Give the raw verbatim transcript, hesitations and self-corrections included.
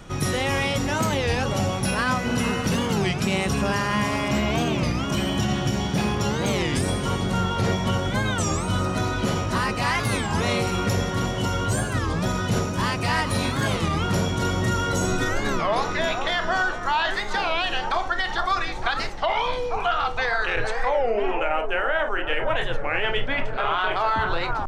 There ain't no hill or mountain we can't climb. I got you, babe. I got you, babe. Okay, campers, rise and shine, and don't forget your booties, because it's cold out there. It's cold out there every day. What is this, Miami Beach? Not hardly.